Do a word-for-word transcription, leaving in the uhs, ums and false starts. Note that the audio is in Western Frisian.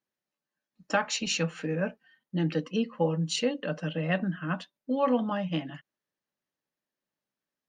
De taksysjauffeur nimt it iikhoarntsje dat er rêden hat oeral mei hinne.